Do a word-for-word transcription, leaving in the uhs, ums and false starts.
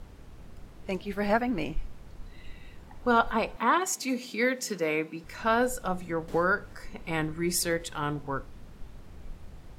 Thank you for having me. Well, I asked you here today because of your work and research on work